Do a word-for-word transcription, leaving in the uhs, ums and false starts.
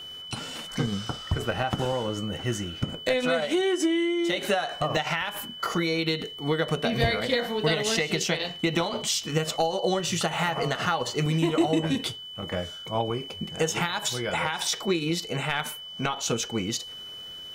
Because the half Laurel is in the hizzy. In the right. hizzy. Take that. Oh. The half created. We're gonna put that. Be in very here, right? careful with we're that. We're gonna shake it straight. Man. Yeah, don't. Sh that's all orange juice I have in the house, and we need it all week. Okay, all week. It's half half squeezed and half not so squeezed.